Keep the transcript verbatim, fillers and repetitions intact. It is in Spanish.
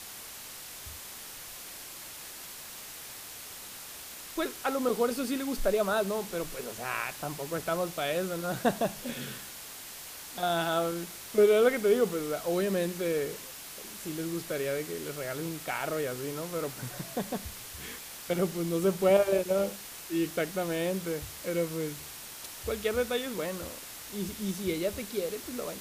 Pues a lo mejor eso sí le gustaría más, ¿no? Pero pues, o sea, tampoco estamos para eso, ¿no? Ah, pero es lo que te digo, pues obviamente sí les gustaría de que les regales un carro y así, ¿no? Pero, pero pues no se puede, ¿no? Y exactamente, pero pues cualquier detalle es bueno. Y, y si ella te quiere, pues lo va a